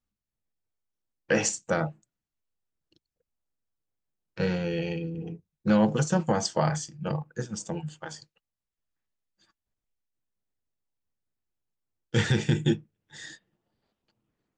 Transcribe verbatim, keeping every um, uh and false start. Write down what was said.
Esta. eh, No, pero está más fácil. No, esa está muy fácil.